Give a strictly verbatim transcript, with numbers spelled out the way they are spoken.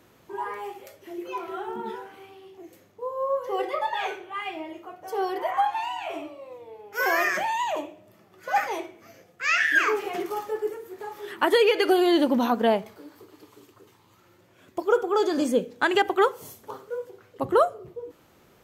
छोड़ दे तुम्हें, हेलीकॉप्टर छोड़ दे तुम्हें, छोड़ दे, छोड़ दे। हेलीकॉप्टर किधर फटाफट। अच्छा ये देखो, ये देखो भाग रहा है। पकड़ो पकड़ो जल्दी से, अनघा पकड़ो पकड़ो।